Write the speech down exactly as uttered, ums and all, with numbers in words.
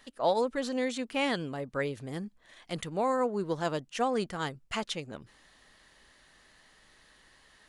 Take all the prisoners you can, my brave men, and tomorrow we will have a jolly time patching them."